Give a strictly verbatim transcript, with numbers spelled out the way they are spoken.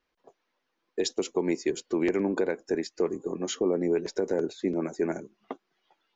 Estos comicios tuvieron un carácter histórico no solo a nivel estatal sino nacional.